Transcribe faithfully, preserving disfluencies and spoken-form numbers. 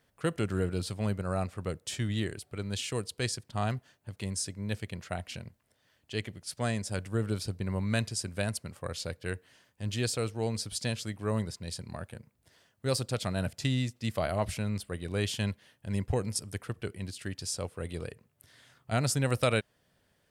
Crypto derivatives have only been around for about two years, but in this short space of time have gained significant traction. Jacob explains how derivatives have been a momentous advancement for our sector and G S R's role in substantially growing this nascent market. We also touch on N F Ts, DeFi options, regulation, and the importance of the crypto industry to self-regulate. I honestly never thought I'd